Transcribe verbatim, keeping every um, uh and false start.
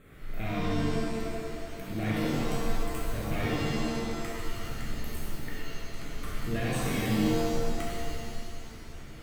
Last